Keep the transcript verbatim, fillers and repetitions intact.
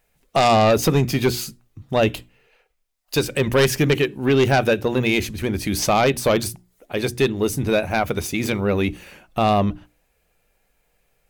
uh, something to just like just embrace, can make it really have that delineation between the two sides. So I just I just didn't listen to that half of the season really. Um,